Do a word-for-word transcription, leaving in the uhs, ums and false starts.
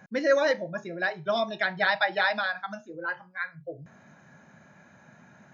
ไม่ใช่ว่าให้ผมมาเสียเวลาอีกรอบในการย้ายไปย้ายมานะครับมันเสียเวลาทำงานของผม